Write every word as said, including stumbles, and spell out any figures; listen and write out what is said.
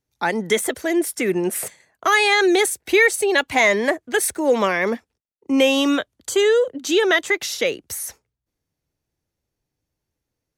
Undisciplined students. I am Miss Piercina Penn, the schoolmarm. Name two geometric shapes.